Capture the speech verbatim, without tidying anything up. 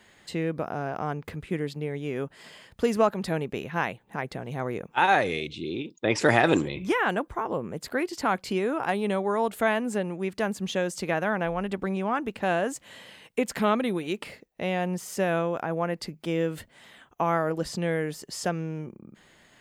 YouTube uh, on computers near you. Please welcome Tony B. Hi. Hi, Tony. How are you? Hi, A G. Thanks for having me. Yeah, no problem. It's great to talk to you. Uh, you know, we're old friends and we've done some shows together, and I wanted to bring you on because it's Comedy Week. And so I wanted to give our listeners some